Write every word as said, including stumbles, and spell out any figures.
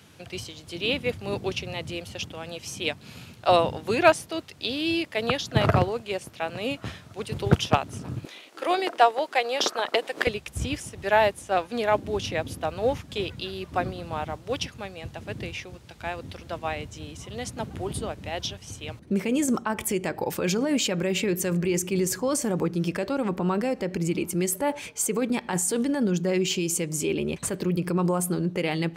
тысяч деревьев. Мы очень надеемся, что они все вырастут, и, конечно, экология страны будет улучшаться. Кроме того, конечно, этот коллектив собирается в нерабочей обстановке, и помимо рабочих моментов, это еще вот такая вот трудовая деятельность на пользу, опять же, всем. Механизм акции таков. Желающие обращаются в Брестский лесхоз, работники которого помогают определить места, сегодня особенно нуждающиеся в зелени. Сотрудникам областной нотариальной